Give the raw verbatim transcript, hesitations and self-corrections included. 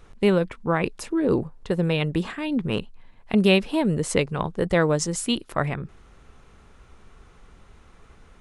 They looked right through to the man behind me and gave him the signal that there was a seat for him.